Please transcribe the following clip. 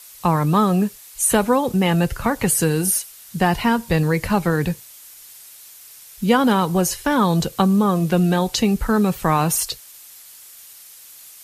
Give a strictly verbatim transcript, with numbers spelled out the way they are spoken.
are among several mammoth carcasses that have been recovered. Yana was found among the melting permafrost.